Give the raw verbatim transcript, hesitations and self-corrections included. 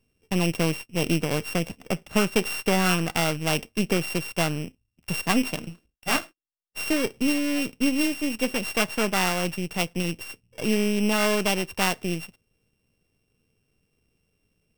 someone kills the eagle. It's like a perfect storm of like ecosystem dysfunction. Yeah. So you you use these different structural biology techniques. You know that it's got these